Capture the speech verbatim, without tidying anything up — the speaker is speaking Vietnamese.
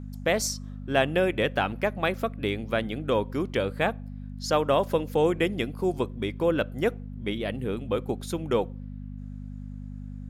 Space là nơi để tạm các máy phát điện và những đồ cứu trợ khác, sau đó phân phối đến những khu vực bị cô lập nhất, bị ảnh hưởng bởi cuộc xung đột.